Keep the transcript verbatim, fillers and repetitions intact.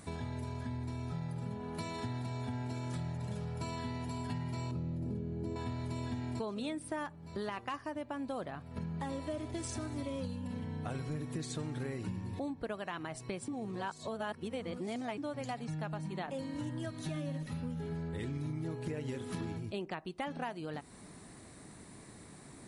Comienza La Caja de Pandora. Al verte sonreír. Al verte sonreír. Un programa especial o da liderando de la discapacidad. El niño que ayer fui. El niño que ayer fui. En Capital Radio La.